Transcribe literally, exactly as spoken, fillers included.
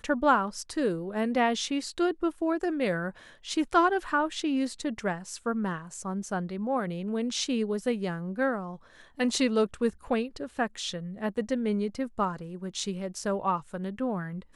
her blouse, too, and as she stood before the mirror, she thought of how she used to dress for Mass on Sunday morning when she was a young girl, and she looked with quaint affection at the diminutive body which she had so often adorned.